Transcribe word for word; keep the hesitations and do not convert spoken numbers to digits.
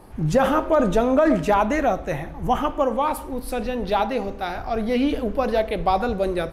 जहाँ पर जंगल ज़्यादा रहते हैं वहाँ पर वाष्प उत्सर्जन ज़्यादा होता है और यही ऊपर जाके बादल बन जाता है।